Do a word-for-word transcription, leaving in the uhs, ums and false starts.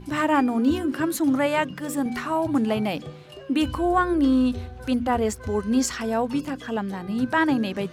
भारा न'नि ओंखाम संग्राया गोजोनथाव मोनलायनाय, बेखौ आंनि पिन्टारेस्ट ब'र्डनि सायाव बिथा खालामनानै बानायनाय बायदि।